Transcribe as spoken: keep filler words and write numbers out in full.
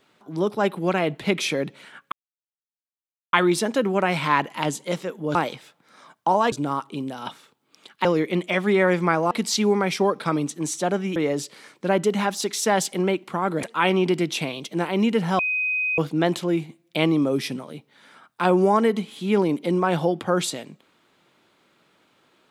look like what I had pictured. I resented what I had as if it was life. All I was not enough. Failure in every area of my life, I could see where my shortcomings instead of the areas that I did have success and make progress. I needed to change and that I needed help both mentally and emotionally. I wanted healing in my whole person.